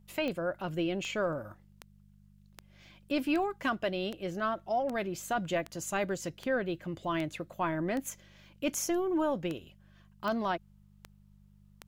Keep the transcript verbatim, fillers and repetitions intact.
favor of the insurer. If your company is not already subject to cybersecurity compliance requirements, it soon will be. Unlike